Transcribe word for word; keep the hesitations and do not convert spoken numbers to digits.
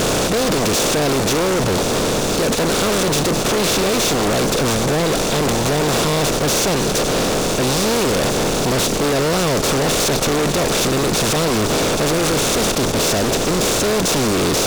Building is fairly durable, yet an average depreciation rate of one and one-half percent a year must be allowed to offset a reduction in its value of over fifty percent in thirty years.